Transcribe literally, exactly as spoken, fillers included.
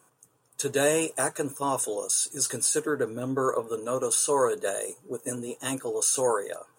Today, "Acanthopholis" is considered a member of the Nodosauridae within the Ankylosauria.